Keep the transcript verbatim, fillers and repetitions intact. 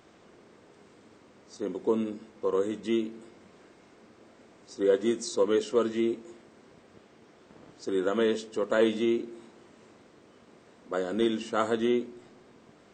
श्री मुकुंद पुरोहित जी, श्री अजीत सोमेश्वर जी, श्री रमेश चोटाई जी, भाई अनिल शाह जी,